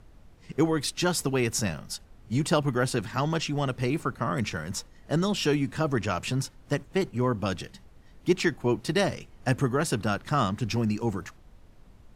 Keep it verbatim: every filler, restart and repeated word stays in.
It works just the way it sounds. You tell Progressive how much you want to pay for car insurance, and they'll show you coverage options that fit your budget. Get your quote today at Progressive dot com to join the over